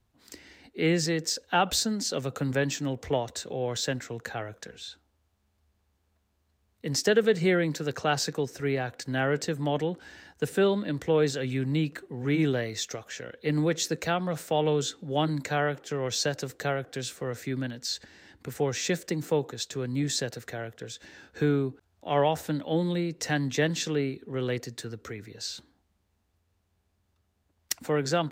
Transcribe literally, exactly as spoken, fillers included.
is its absence of a conventional plot or central characters. Instead of adhering to the classical three-act narrative model, the film employs a unique relay structure in which the camera follows one character or set of characters for a few minutes before shifting focus to a new set of characters who are often only tangentially related to the previous. For example,